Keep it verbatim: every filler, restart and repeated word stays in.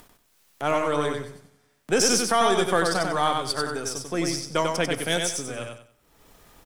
I don't really... This is probably the first time Rob has heard this, so please don't take offense to that.